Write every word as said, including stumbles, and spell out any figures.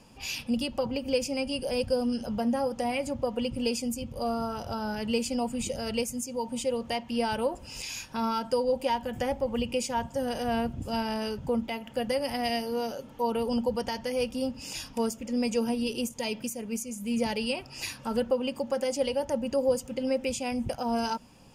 इनकी public relation है कि एक बंदा होता है जो public relationship relation office relationship officer होता है, पीआरओ। तो वो क्या करता है, पब्लिक के साथ कांटेक्ट करता है और उनको बताता है कि हॉस्पिटल में जो है ये इस टाइप की सर्विसेज दी जा रही है। अगर पब्लिक को पता चलेगा तभी तो हॉस्पिटल में पेशेंट